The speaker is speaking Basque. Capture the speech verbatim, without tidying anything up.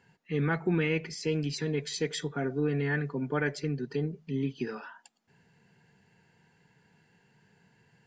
Emakumeek zein gizonek sexu jarduerean kanporatzen duten likidoa.